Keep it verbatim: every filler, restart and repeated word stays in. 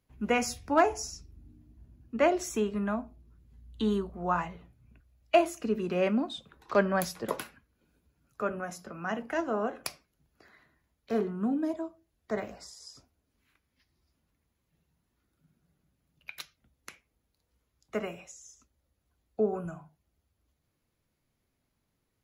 Después del signo igual, escribiremos con nuestro, con nuestro marcador el número tres. tres. uno.